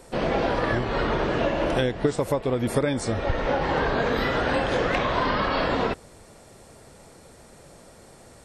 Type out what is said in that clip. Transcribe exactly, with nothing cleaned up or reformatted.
E questo ha fatto la differenza.